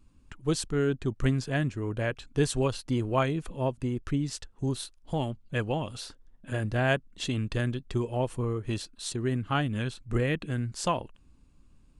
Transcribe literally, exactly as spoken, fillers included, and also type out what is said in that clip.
whispered to Prince Andrew that this was the wife of the priest whose home it was, and that she intended to offer His Serene Highness bread and salt.